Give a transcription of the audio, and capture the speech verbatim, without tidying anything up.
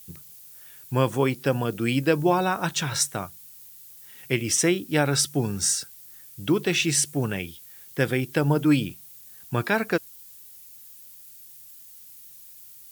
Mă voi tămădui de boala aceasta. Elisei i-a răspuns: du-te și spune-i, te vei tămădui, măcar că